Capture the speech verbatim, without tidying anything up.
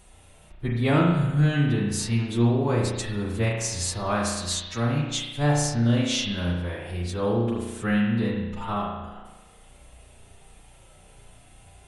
But young Herndon seems always to have exercised a strange fascination over his older friend and partner.